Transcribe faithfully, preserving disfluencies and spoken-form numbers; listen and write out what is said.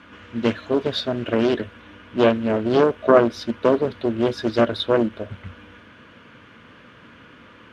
Dejó de sonreír, y añadió cual si todo estuviese ya resuelto: